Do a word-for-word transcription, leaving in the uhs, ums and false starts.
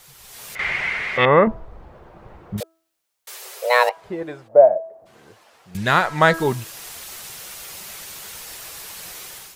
Huh? Now the kid is back. Not Michael